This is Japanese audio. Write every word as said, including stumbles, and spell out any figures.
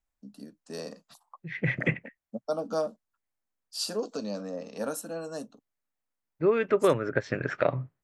って言って、なかなか素人にはね、やらせられないと。どういうところが難しいんですか？